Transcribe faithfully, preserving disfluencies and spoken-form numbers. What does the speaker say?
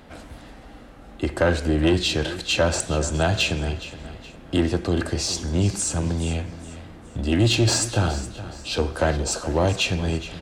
И каждый вечер в час назначенный, или это только снится мне, девичий стан, шелками схваченный,